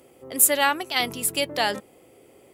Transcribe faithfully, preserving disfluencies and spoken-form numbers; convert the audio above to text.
and ceramic anti-skid tiles